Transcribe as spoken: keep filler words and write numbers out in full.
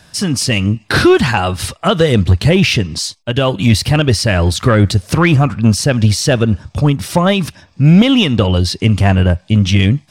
Licensing could have other implications. Adult use cannabis sales grow to three hundred seventy-seven point five million dollars in Canada in June.